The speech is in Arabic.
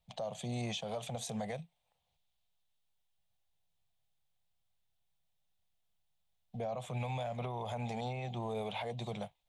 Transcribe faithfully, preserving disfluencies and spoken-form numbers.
تعرفيه شغال في نفس المجال؟ بيعرفوا ان هم يعملوا هاند ميد والحاجات دي كلها؟